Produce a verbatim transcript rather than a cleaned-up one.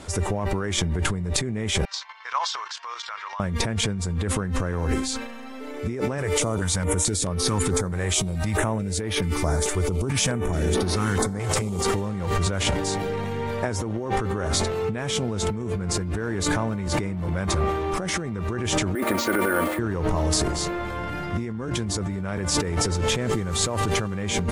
the cooperation between the two nations. It also exposed underlying tensions and differing priorities. The Atlantic Charter's emphasis on self-determination and decolonization clashed with the British Empire's desire to maintain its colonial possessions. As the war progressed, nationalist movements in various colonies gained momentum, pressuring the British to reconsider their imperial policies. The emergence of the United States as a champion of self-determination